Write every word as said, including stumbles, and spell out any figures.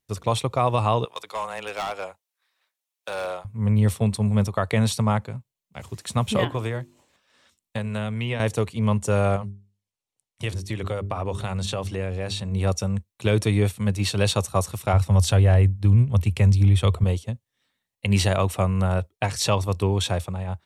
dat klaslokaal wel haalden. Wat ik al een hele rare uh, manier vond om met elkaar kennis te maken. Maar goed, ik snap ze ja. ook wel weer. En uh, Mia heeft ook iemand... Uh, die heeft natuurlijk uh, Pabo gedaan, een zelflerares. En die had een kleuterjuf met die ze les had gehad gevraagd van wat zou jij doen? Want die kent jullie zo ook een beetje. En die zei ook van uh, eigenlijk hetzelfde wat Doris zei. Van nou ja,